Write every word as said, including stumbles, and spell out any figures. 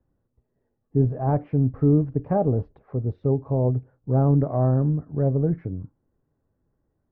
His action proved the catalyst for the so-called Round Arm Revolution.